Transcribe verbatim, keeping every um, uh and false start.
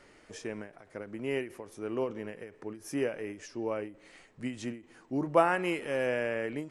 Insieme a Carabinieri, Forze dell'Ordine e Polizia e i suoi vigili urbani. Eh,